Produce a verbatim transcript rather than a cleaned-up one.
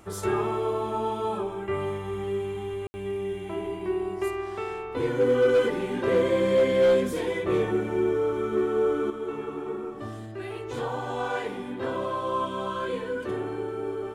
stories. Beauty lives in you. Bring joy in all you do.